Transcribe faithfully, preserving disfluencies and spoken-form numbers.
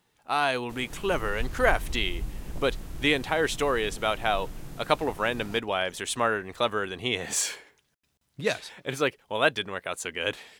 I will be clever and crafty. But the entire story is about how a couple of random midwives are smarter and cleverer than he is. Yes. And it's like, well, that didn't work out so good.